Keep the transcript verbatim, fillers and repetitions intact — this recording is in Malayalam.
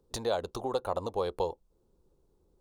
ിൻ്റെ അടുത്തുകൂടെ കടന്നു പോയപ്പോൾ